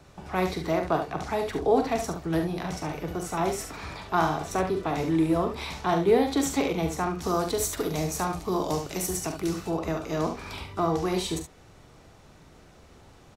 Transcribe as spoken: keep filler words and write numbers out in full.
apply to that, but apply to all types of learning, as I emphasized, uh, studied by Leon. Uh, Leon just take an example, just took an example of S S W four L L, uh, where she's